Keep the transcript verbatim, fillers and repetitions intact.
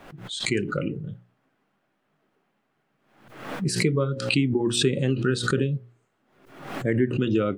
Scale कर लेना है। इसके बाद कीबोर्ड से एन प्रेस करें, एडिट में जाकर